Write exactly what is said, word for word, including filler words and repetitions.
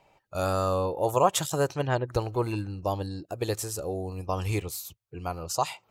اوفر واتش اخذت منها نقدر نقول النظام الابيليتيز او نظام الهيروز بالمعنى الصح،